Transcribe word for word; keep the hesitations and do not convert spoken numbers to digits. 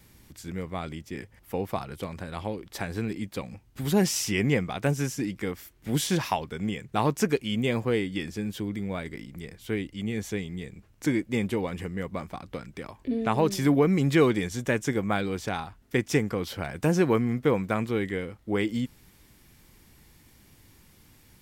只是没有办法理解佛法的状态，然后产生了一种不算邪念吧，但是是一个不是好的念，然后这个一念会衍生出另外一个一念，所以一念生一念，这个念就完全没有办法断掉、嗯、然后其实文明就有点是在这个脉络下被建构出来，但是文明被我们当作一个唯一